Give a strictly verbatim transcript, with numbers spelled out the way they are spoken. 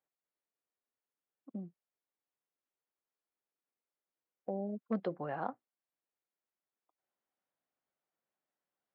음. 어 그건 또 뭐야?